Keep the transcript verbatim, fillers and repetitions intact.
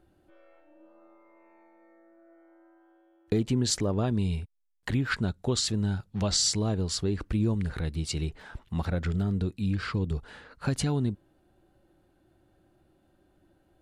Этими словами Кришна косвенно восславил своих приемных родителей Махараджу Нанду и Ешоду, хотя он и